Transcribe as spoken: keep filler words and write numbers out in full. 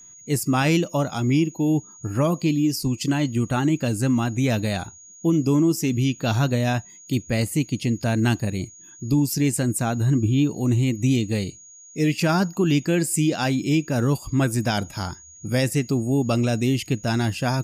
इस्माइल और अमीर को रॉ के लिए सूचनाएं जुटाने का जिम्मा दिया गया। उन दोनों से भी कहा गया कि पैसे की चिंता न करें, दूसरे संसाधन भी उन्हें दिए गए। इरशाद को लेकर सी आई ए का रुख मजेदार था। वैसे तो वो बांग्लादेश के तानाशाह